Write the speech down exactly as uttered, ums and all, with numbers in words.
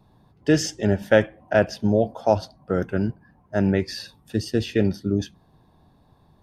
This in effect adds more cost burden and makes physicians lose